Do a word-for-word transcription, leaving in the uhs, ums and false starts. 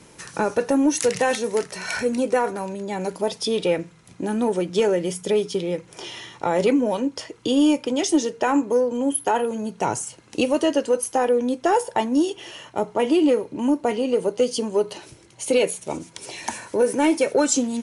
Потому что даже вот недавно у меня на квартире на новой делали строители ремонт. И, конечно же, там был, ну, старый унитаз. И вот этот вот старый унитаз они полили, мы полили вот этим вот средством. Вы знаете, очень